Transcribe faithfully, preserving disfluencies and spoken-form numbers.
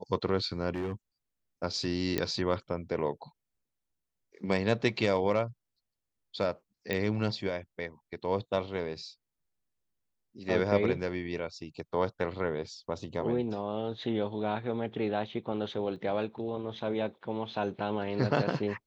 otro escenario así, así bastante loco. Imagínate que ahora, o sea, es una ciudad de espejo, que todo está al revés y debes Ok. aprender a vivir así, que todo esté al revés, Uy, básicamente. no, si yo jugaba Geometry Dash y cuando se volteaba el cubo no sabía cómo saltar, imagínate así.